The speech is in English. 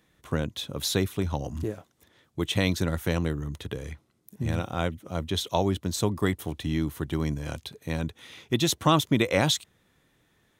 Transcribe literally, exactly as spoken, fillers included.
print of Safely Home, yeah. which hangs in our family room today. Mm-hmm. And I've, I've just always been so grateful to you for doing that. And it just prompts me to ask,